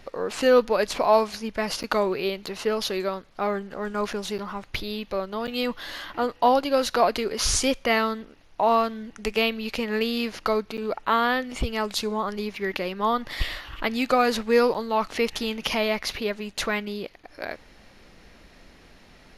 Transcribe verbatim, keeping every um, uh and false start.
or fill, but it's obviously best to go into fill so you don't, or or no fill so you don't have people annoying you. And all you guys got to do is sit down on the game. You can leave, go do anything else you want and leave your game on, and you guys will unlock fifteen K X P every twenty uh,